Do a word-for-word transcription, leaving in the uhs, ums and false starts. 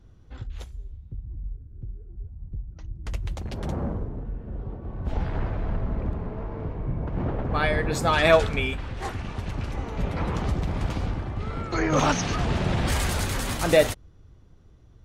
Fire does not help me. I'm dead.